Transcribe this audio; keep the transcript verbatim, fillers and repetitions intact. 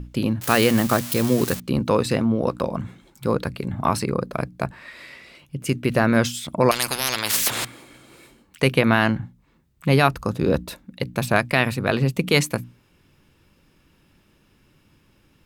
korjattiin tai ennen kaikkea muutettiin toiseen muotoon joitakin asioita. Että, että sitten pitää myös olla niin kuin valmis tekemään ne jatkotyöt, että sä kärsivällisesti kestät